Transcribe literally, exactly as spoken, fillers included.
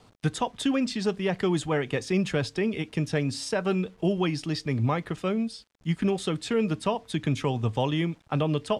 The top two inches of the Echo is where it gets interesting. It contains seven always listening microphones. You can also turn the top to control the volume, and on the top